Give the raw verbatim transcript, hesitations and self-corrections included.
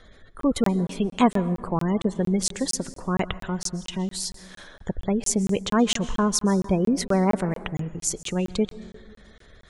Call to anything ever required of the mistress of a quiet parsonage house, the place in which I shall pass my days, wherever it may be situated.